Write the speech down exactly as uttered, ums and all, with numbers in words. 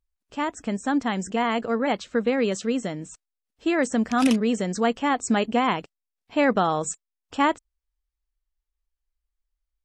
Cats can sometimes gag or retch for various reasons. Here are some common reasons why cats might gag. Hairballs. Cats